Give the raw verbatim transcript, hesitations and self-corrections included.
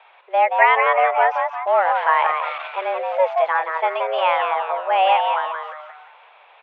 Their grandmother was horrified and insisted on sending the animal away at once.